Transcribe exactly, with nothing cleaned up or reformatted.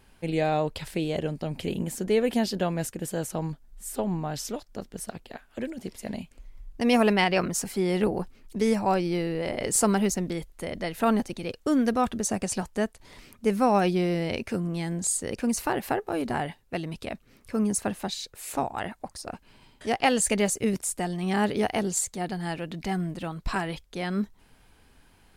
miljö och kaféer runt omkring. Så det är väl kanske de jag skulle säga som sommarslott att besöka. Har du något tips, Jenny? Nej, men jag håller med dig om Sofiero. Vi har ju sommarhus en bit därifrån. Jag tycker det är underbart att besöka slottet. Det var ju kungens, kungens farfar var ju där väldigt mycket. Kungens farfars far också. Jag älskar deras utställningar. Jag älskar den här rhododendronparken.